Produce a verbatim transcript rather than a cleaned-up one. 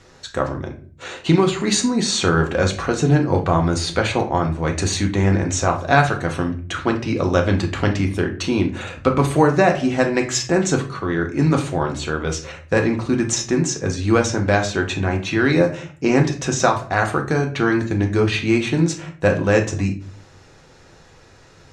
government. He most recently served as President Obama's special envoy to Sudan and South Africa from twenty eleven to twenty thirteen, but before that he had an extensive career in the Foreign Service that included stints as U S Ambassador to Nigeria and to South Africa during the negotiations that led to the